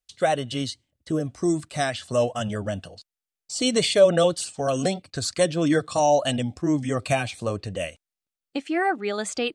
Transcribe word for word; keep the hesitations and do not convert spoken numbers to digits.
strategies to improve cash flow on your rentals. See the show notes for a link to schedule your call and improve your cash flow today. If you're a real estate